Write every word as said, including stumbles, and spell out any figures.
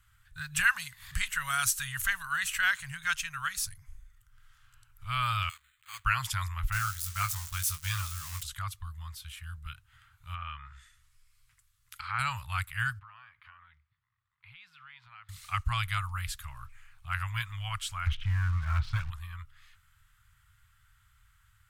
Uh, Jeremy Petro asked, uh, your favorite racetrack and who got you into racing? Uh, Brownstown's my favorite because the that's the only place I've been other than I went to Scottsburg once this year. But um, I don't like Eric Bryant. Kind of, he's the reason I I probably got a race car. Like I went and watched last year and I sat with him.